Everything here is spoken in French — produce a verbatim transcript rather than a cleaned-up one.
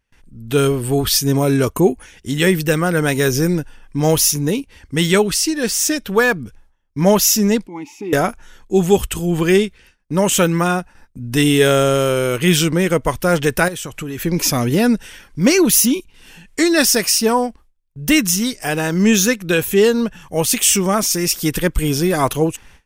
de vos cinémas locaux. Il y a évidemment le magazine Mon Ciné, mais il y a aussi le site web mon ciné point c a où vous retrouverez non seulement des euh, résumés, reportages, détails sur tous les films qui s'en viennent, mais aussi une section dédiée à la musique de film. On sait que souvent, c'est ce qui est très prisé, entre autres,